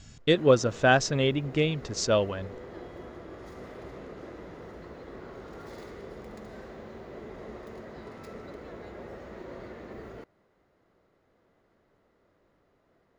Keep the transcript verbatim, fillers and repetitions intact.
It was a fascinating game to Selwyn.